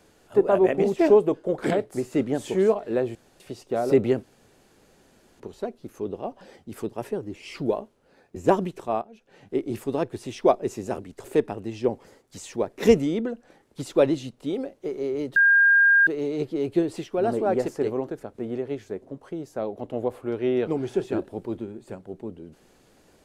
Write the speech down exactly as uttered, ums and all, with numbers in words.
peut-être pas ah, beaucoup de choses de concrètes mais c'est bien sur la justice fiscale. C'est bien pour ça qu'il faudra, il faudra faire des choix, des arbitrages, et il faudra que ces choix et ces arbitres faits par des gens qui soient crédibles, qui soient légitimes, et, et, et, et que ces choix-là soient acceptés. C'est la volonté de faire payer les riches, vous avez compris ça, quand on voit fleurir... Non mais ça c'est un propos de... C'est un propos de